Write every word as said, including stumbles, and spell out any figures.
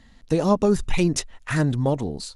They are both paint and models.